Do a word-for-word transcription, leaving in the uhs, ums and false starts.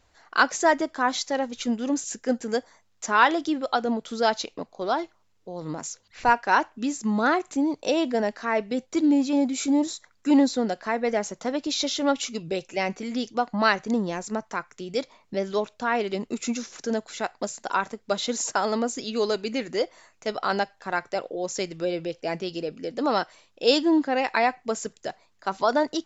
Aksi halde karşı taraf için durum sıkıntılı. Tarla gibi bir adamı tuzağa çekmek kolay olmaz. Fakat biz Marty'nin Aegon'a kaybettirmeyeceğini düşünürüz. Günün sonunda kaybederse tabii ki şaşırmam, çünkü beklentili değil. Bak, Marty'nin yazma taktiğidir ve Lord Tyrell'in üçüncü fırtına kuşatması da artık başarı sağlaması iyi olabilirdi. Tabii ana karakter olsaydı böyle bir beklentiye girebilirdim ama Aegon Kara'ya ayak basıp da kafadan ilk